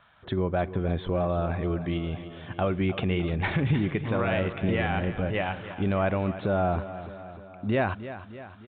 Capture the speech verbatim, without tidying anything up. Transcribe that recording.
to go back to Venezuela, it would be I would be a Canadian. You could tell right. I was Canadian, yeah. right? But yeah. you know, I don't. Uh, yeah.